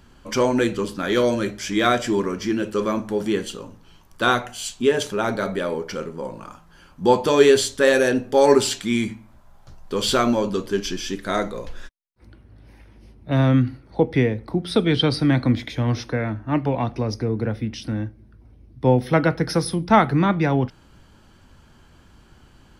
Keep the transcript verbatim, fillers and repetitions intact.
do znajomych, przyjaciół, rodziny, to wam powiedzą, tak, jest flaga biało-czerwona, bo to jest teren Polski. To samo dotyczy Chicago. Um, chłopie, kup sobie czasem jakąś książkę albo atlas geograficzny, bo flaga Teksasu tak ma biało